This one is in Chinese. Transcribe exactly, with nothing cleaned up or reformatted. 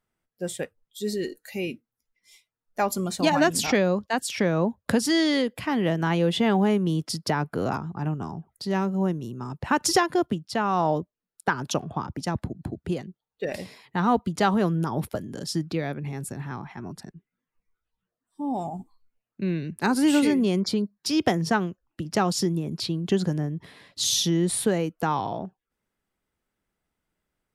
的水就是可以到这么受欢迎。 Yeah, that's true, that's true. 可是看人啊，有些人会迷芝加哥啊 I don't know 芝加哥会迷吗？它芝加哥比较大众化，比较 普, 普遍，对，然后比较会有脑粉的是 Dear Evan Hansen 还有 Hamilton。 哦，嗯，然后这些都是年轻，基本上比较是年轻，就是可能十岁到